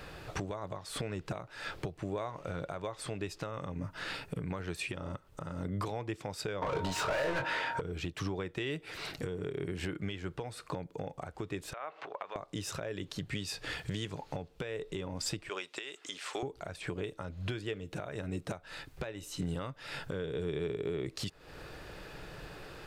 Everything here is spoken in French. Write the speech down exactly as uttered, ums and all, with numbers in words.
pouvoir avoir son état, pour pouvoir euh, avoir son destin en main. Euh, moi, je suis un, un grand défenseur d'Israël, euh, j'ai toujours été, euh, je, mais je pense qu'à côté de ça, pour avoir Israël et qui puisse vivre en paix et en sécurité, il faut assurer un deuxième État, et un État palestinien euh, qui